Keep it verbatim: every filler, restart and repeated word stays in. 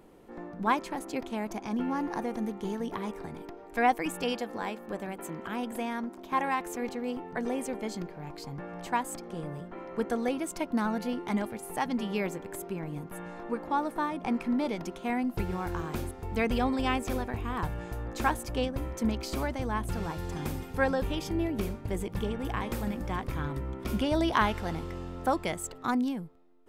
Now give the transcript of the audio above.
Why trust your care to anyone other than the Gailey Eye Clinic? For every stage of life, whether it's an eye exam, cataract surgery, or laser vision correction, trust Gailey. With the latest technology and over seventy years of experience, we're qualified and committed to caring for your eyes. They're the only eyes you'll ever have. Trust Gailey to make sure they last a lifetime. For a location near you, visit Gailey Eye Clinic dot com. Gailey Eye Clinic, focused on you.